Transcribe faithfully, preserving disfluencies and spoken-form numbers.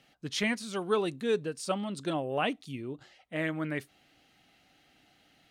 the chances are really good that someone's going to like you. And when they